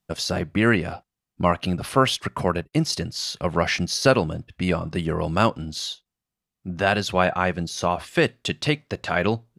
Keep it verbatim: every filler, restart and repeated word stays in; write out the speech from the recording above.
of Siberia, marking the first recorded instance of Russian settlement beyond the Ural Mountains. That is why Ivan saw fit to take the title